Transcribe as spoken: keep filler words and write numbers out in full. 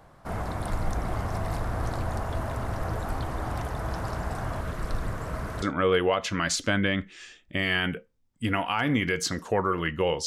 Wasn't really watching my spending, and you know, I needed some quarterly goals.